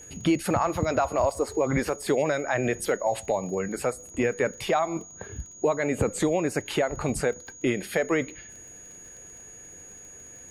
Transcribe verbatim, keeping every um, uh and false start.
geht von Anfang an davon aus, dass Organisationen ein Netzwerk aufbauen wollen. Das heißt, der, der Term Organisation ist ein Kernkonzept in Fabric.